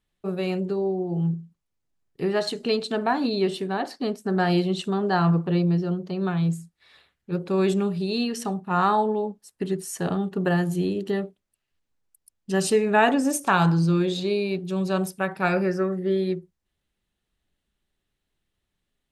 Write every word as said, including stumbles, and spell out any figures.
Tô vendo. Eu já tive cliente na Bahia, eu tive vários clientes na Bahia, a gente mandava para ir, mas eu não tenho mais. Eu tô hoje no Rio, São Paulo, Espírito Santo, Brasília. Já estive em vários estados. Hoje, de uns anos para cá, eu resolvi